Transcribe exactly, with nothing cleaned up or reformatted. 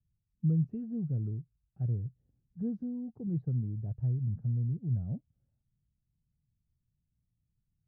मोनसे जौगालु आरो गोजौ कमिसननि दाथाय मोनखांनायनि उनाव